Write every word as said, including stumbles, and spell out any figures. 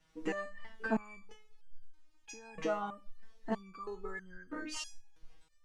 the Card, Geodrop, and Goulburn rivers.